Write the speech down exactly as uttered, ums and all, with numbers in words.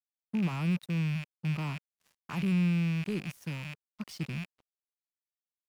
그 마음이 좀 뭔가 아린 게 있어요, 확실히.